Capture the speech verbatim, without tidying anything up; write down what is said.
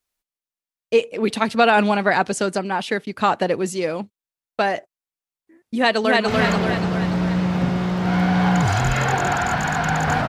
it, we talked about it on one of our episodes. I'm not sure if you caught that it was you, but you had to learn, had to learn, to learn, to learn.